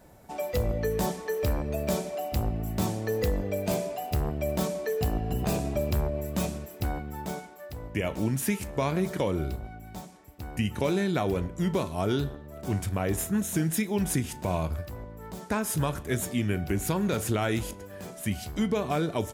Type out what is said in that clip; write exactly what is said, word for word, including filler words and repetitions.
Der unsichtbare Groll. Die Grolle lauern überall und meistens sind sie unsichtbar. Das macht es ihnen besonders leicht, sich überall auf